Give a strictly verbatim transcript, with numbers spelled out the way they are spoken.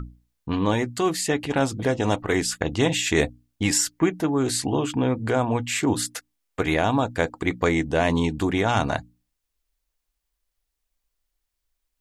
Но и то, всякий раз глядя на происходящее, испытываю сложную гамму чувств, прямо как при поедании дуриана.